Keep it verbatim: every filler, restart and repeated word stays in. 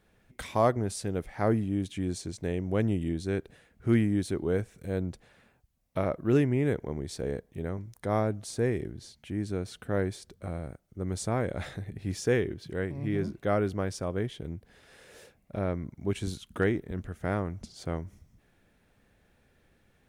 cognizant of how you use Jesus' name, when you use it, who you use it with, and uh, really mean it when we say it. You know, God saves. Jesus Christ, uh, the Messiah, he saves, right? Mm-hmm. He is, God is my salvation, um, which is great and profound. So